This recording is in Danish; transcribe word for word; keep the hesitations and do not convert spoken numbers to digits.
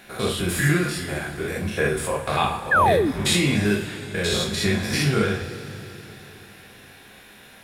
Kostede Fyrtida blev anklaget for drab og politienhed, som betjente tilhørte.